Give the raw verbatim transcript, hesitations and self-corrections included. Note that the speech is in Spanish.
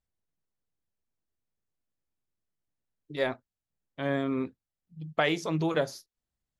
Ya. Em, país Honduras.